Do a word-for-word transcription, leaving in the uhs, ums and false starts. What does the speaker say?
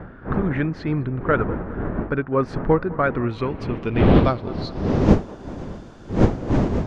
conclusion seemed incredible, but it was supported by the results of the naval battles.